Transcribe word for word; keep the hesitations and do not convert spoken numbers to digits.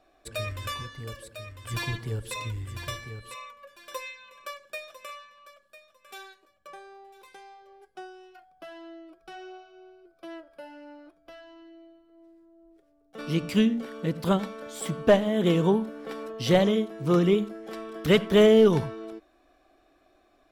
J'ai cru être un super-héros, j'allais voler très très haut.